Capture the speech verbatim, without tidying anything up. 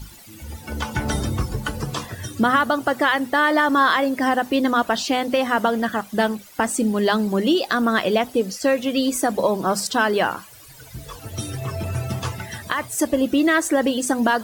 Mahabang pagkaantala, maaaring kaharapin ng mga pasyente habang nakakdang pasimulang muli ang mga elective surgery sa buong Australia. At sa Pilipinas, labing isang bago